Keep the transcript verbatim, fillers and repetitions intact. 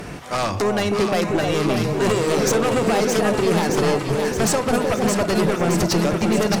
Oh. two ninety-five lang yun eh. So, magbabayad ka ng three hundred. So, sobrang pagmamadali ng mga chicken, hindi nila